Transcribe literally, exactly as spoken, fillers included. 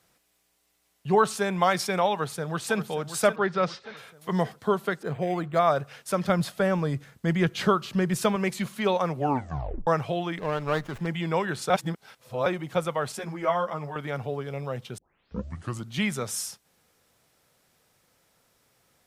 Your sin, my sin, all of our sin. We're sinful. It separates us from a perfect and holy God. Sometimes family, maybe a church, maybe someone makes you feel unworthy or unholy or unrighteous. Maybe you know yourself. Because of our sin, we are unworthy, unholy, and unrighteous. Because of Jesus,